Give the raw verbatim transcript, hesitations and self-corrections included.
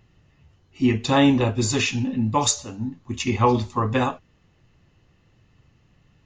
He obtained a position in Boston which he held for about